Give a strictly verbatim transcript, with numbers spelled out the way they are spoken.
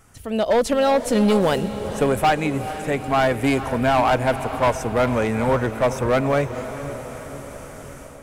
From the old terminal to the new one. So if I need to take my vehicle now, I'd have to cross the runway. In order to cross the runway,